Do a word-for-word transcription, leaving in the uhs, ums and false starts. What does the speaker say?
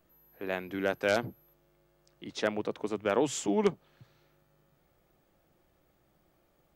lendülete. Így sem mutatkozott be rosszul.